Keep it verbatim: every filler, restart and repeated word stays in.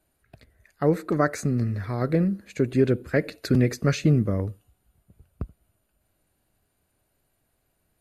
Aufgewachsen in Hagen studierte Breck zunächst Maschinenbau.